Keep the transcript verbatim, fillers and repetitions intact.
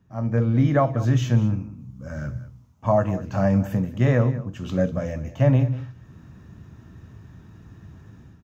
And the lead opposition uh, party at the time, Fine Gael, which was led by Enda Kenny,